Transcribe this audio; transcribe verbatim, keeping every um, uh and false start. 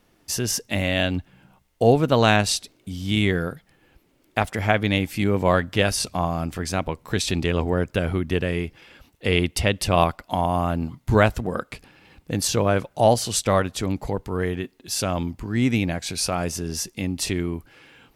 And over the last year, after having a few of our guests on, for example, Christian de la Huerta, who did a, a TED Talk on breath work. And so I've also started to incorporate some breathing exercises into